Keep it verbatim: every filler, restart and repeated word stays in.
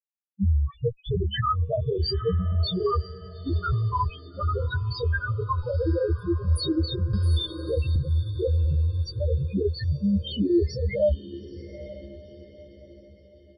to the chart that basically means you're you have a motion that resonates and have a better way to see to what you can get. So that it feels huge, it's like that.